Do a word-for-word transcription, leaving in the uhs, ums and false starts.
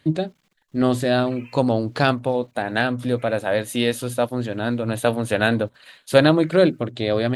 no sea un, como un campo tan amplio para saber si eso está funcionando o no está funcionando. Suena muy cruel porque obviamente